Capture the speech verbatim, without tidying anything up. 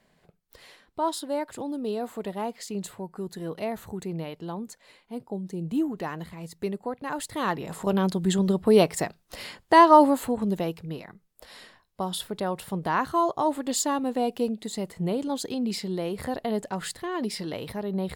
Bas werkt onder meer voor de Rijksdienst voor Cultureel Erfgoed in Nederland en komt in die hoedanigheid binnenkort naar Australië voor een aantal bijzondere projecten. Daarover volgende week meer. Bas vertelt vandaag al over de samenwerking tussen het Nederlands-Indische leger en het Australische leger in negentien